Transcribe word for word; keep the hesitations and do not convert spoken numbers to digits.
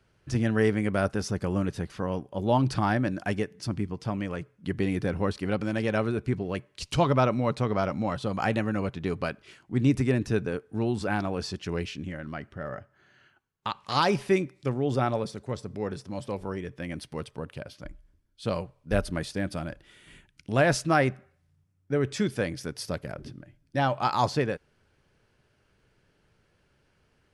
and raving about this like a lunatic for a, a long time, and I get some people tell me like you're beating a dead horse, give it up, and then I get other people like talk about it more, talk about it more. So I never know what to do. But we need to get into the rules analyst situation here in Mike Pereira. I, I think the rules analyst across the board is the most overrated thing in sports broadcasting. So that's my stance on it. Last night there were two things that stuck out to me. Now I, I'll say that